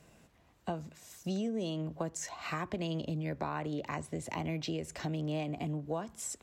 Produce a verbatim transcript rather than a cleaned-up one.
of feeling what's happening in your body as this energy is coming in and what's